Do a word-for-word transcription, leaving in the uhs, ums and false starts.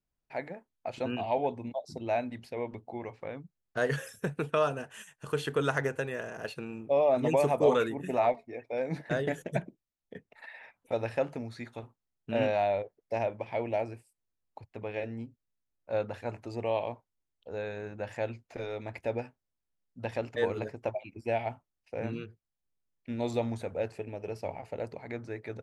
حاجة عشان امم. اعوض النقص اللي عندي بسبب الكورة، فاهم؟ ايوه. لو انا هخش كل حاجه تانية عشان اه انا ينسوا بقى هبقى الكوره دي. مشهور بالعافية، فاهم؟ ايوه. فدخلت موسيقى. امم. آه كنت بحاول اعزف، كنت بغني. آه دخلت زراعة. آه دخلت آه، مكتبة. دخلت حلو بقول ده. لك تبع الإذاعة، فاهم؟ امم. منظم مسابقات في المدرسة وحفلات وحاجات زي كده.